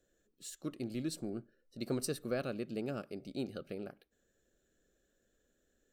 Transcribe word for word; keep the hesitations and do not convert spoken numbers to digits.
skudt en lille smule, så de kommer til at skulle være der lidt længere, end de egentlig havde planlagt.